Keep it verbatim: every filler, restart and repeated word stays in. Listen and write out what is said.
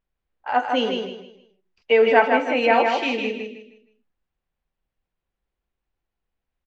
Assim, eu já pensei ao Chile.